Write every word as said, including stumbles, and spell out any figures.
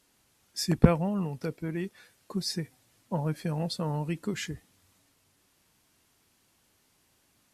Ses parents l'ont appelé Cosset, en référence à Henri Cochet.